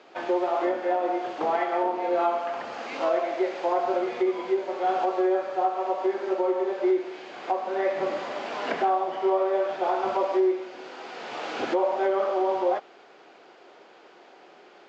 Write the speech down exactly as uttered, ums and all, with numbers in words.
Still got Bear Valley, he's flying along the uh, uh, they can get far to the team, he's from that one there, stand number three for the boys in the team. Up the next one, down shore there, stand number three. Drop there on the one behind.